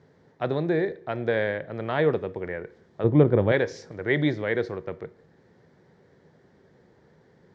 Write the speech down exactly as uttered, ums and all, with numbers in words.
அது வந்து அந்த அந்த நாயோட தப்பு கிடையாது, அதுக்குள்ளே இருக்கிற வைரஸ், அந்த ரேபீஸ் வைரஸோட தப்பு.